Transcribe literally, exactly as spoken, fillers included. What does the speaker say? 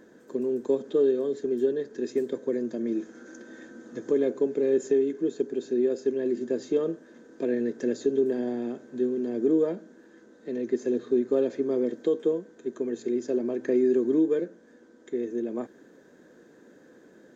con un costo de once millones trescientos cuarenta mil. Después de la compra de ese vehículo se procedió a hacer una licitación para la instalación de una, de una grúa en el que se le adjudicó a la firma Bertotto, que comercializa la marca Hydro Gruber, que es de la más